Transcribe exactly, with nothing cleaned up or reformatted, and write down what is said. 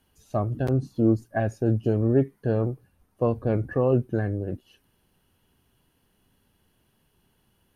Sometimes used as a generic term for controlled language.